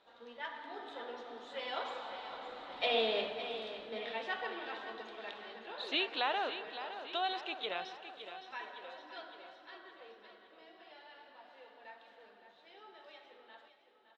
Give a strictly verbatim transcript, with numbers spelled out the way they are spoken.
Cuidad mucho los museos. Eh, eh, ¿Me dejáis hacer unas fotos por aquí dentro? Sí, claro. Sí, claro. Todas las que quieras. Vale, entonces, antes de irme, me voy a dar un paseo por aquí por el museo, me voy a hacer unas...